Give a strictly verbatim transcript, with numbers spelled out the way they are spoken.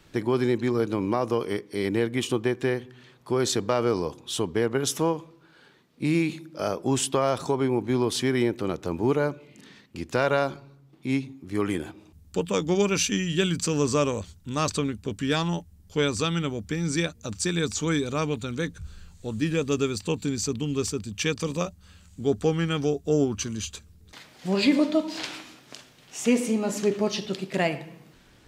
Те години било едно младо енергично дете кое се бавело со берберство и а, уз тоа хоби му било свирењето на тамбура, гитара и виолина. Потоа говореше и Јелица Лазарова, наставник по пијано, која замина во пензија, а целиот свој работен век од илјада деветстотини седумдесет и четврта го помина во ово училиште. Во животот се си има свој почеток и крај.